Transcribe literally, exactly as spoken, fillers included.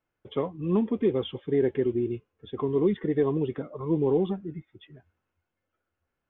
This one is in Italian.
Perciò non poteva soffrire Cherubini, che secondo lui scriveva musica rumorosa e difficile.